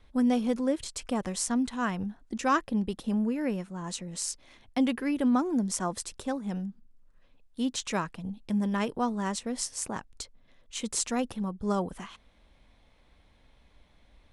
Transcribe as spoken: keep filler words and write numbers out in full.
When they had lived together some time, the Draken became weary of Lazarus, and agreed among themselves to kill him. Each Draken, in the night while Lazarus slept, should strike him a blow with a